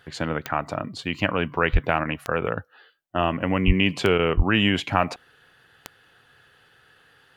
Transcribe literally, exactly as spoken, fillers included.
into the content. So you can't really break it down any further. Um, and when you need to reuse content,